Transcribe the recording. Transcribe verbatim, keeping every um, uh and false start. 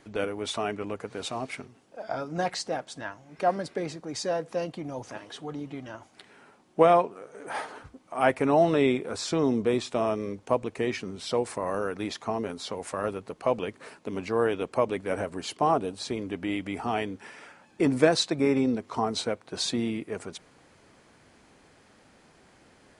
that it was time to look at this option. Uh, next steps now. Government's basically said, thank you, no thanks. What do you do now? Well, I can only assume, based on publications so far, or at least comments so far, that the public, the majority of the public that have responded, seem to be behind investigating the concept to see if it's